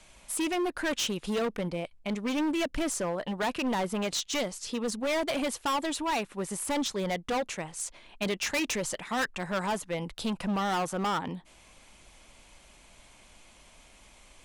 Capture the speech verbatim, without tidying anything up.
Seizing the kerchief, he opened it, and reading the epistle and recognizing its gist, he was aware that his father's wife was essentially an adulteress and a traitress at heart to her husband, King Kamar al-Zaman.